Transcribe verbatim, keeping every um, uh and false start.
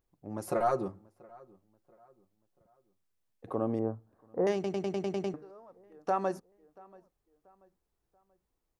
Um mestrado? Economia. É, então, tá, mas